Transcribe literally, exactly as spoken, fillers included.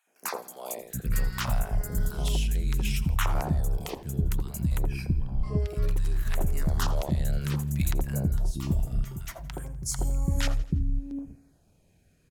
У моїх руках на шиї шукаю улюблений жмот, і дихання моє не піде на спад.